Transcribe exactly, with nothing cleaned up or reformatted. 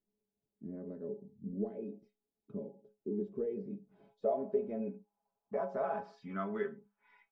You have like a white cult. It was crazy. So I'm thinking, that's us. You know, we're